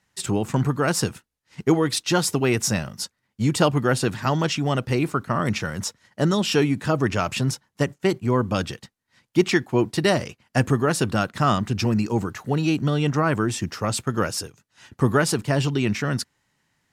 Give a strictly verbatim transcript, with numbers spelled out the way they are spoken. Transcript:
tool from Progressive. It works just the way it sounds. You tell Progressive how much you want to pay for car insurance, and they'll show you coverage options that fit your budget. Get your quote today at Progressive dot com to join the over twenty-eight million drivers who trust Progressive. Progressive Casualty Insurance.